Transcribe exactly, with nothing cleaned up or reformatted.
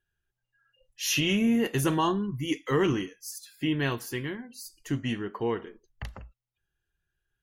She is among the earliest female singers to be recorded.